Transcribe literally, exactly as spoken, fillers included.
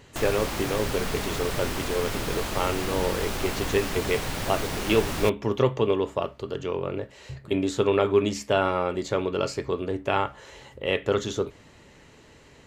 anzianotti no, perché ci sono tanti giovani che lo fanno e che c'è gente che fa. Io non- purtroppo non l'ho fatto da giovane, quindi sono un agonista, diciamo, della seconda età, eh, però ci sono